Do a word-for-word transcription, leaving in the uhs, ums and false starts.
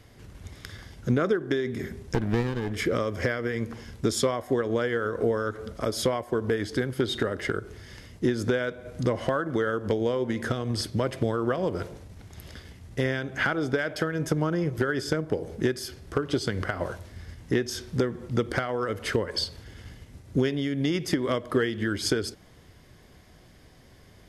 Another big advantage of having the software layer or a software-based infrastructure is that the hardware below becomes much more irrelevant. And how does that turn into money? Very simple. It's purchasing power. It's the, the power of choice. When you need to upgrade your system,